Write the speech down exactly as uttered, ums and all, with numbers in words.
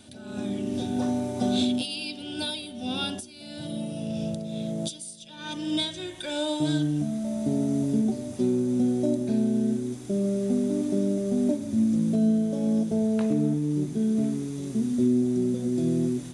Even though you want to, just try to never grow up.